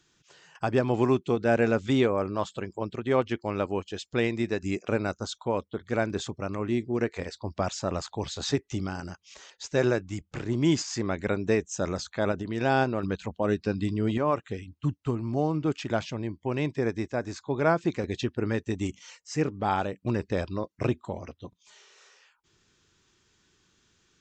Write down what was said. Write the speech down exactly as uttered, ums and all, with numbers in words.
Abbiamo voluto dare l'avvio al nostro incontro di oggi con la voce splendida di Renata Scotto, il grande soprano ligure che è scomparsa la scorsa settimana. Stella di primissima grandezza alla Scala di Milano, al Metropolitan di New York e in tutto il mondo, ci lascia un'imponente eredità discografica che ci permette di serbare un eterno ricordo.